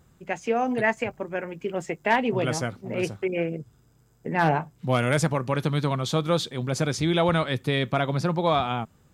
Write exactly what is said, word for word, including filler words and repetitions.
invitación, gracias por permitirnos estar y un bueno, placer, un placer. Este, nada. Bueno, gracias por, por estos minutos con nosotros, un placer recibirla. Bueno, este, para comenzar un poco a